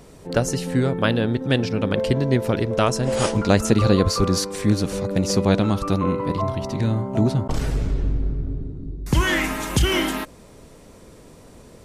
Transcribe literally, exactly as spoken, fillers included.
dass ich für meine Mitmenschen oder mein Kind in dem Fall eben da sein kann. Und gleichzeitig hatte ich aber so das Gefühl, so fuck, wenn ich so weitermache, dann werde ich ein richtiger Loser.